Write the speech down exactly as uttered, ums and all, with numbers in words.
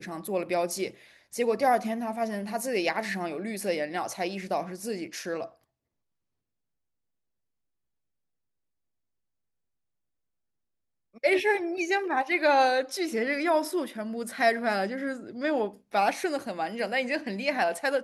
上做了标记，结果第二天他发现他自己的牙齿上有绿色颜料，才意识到是自己吃了。没事儿，你已经把这个具体的这个要素全部猜出来了，就是没有把它顺的很完整，但已经很厉害了，猜的